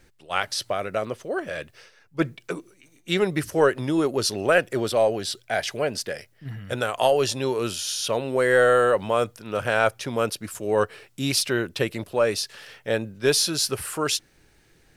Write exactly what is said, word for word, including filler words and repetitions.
black spotted on the forehead. But even before it knew it was Lent, it was always Ash Wednesday. Mm-hmm. And I always knew it was somewhere a month and a half, two months before Easter taking place. And this is the first